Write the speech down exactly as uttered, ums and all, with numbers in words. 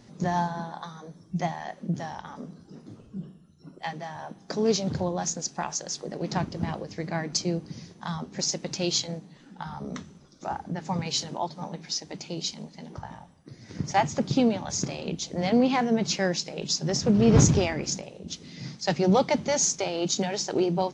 the um, the the um, uh, the collision coalescence process that we talked about with regard to um, precipitation, um, uh, the formation of ultimately precipitation within a cloud. So that's the cumulus stage, and then we have the mature stage. So this would be the scary stage. So if you look at this stage, notice that we both